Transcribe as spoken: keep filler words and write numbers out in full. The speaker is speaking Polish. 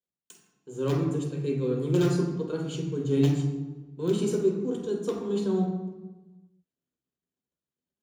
zrobić coś takiego. Niewiele osób potrafi się podzielić, bo myśli sobie, kurczę, co pomyślą